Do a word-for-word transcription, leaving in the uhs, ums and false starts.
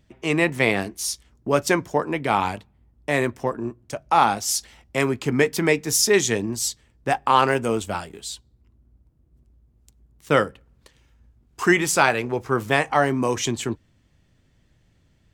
in advance what's important to God and important to us, and we commit to make decisions that honor those values. Third, pre-deciding will prevent our emotions from